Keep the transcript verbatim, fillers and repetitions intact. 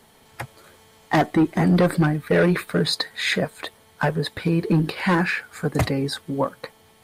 At the end of my very first shift, I was paid in cash for the day's work.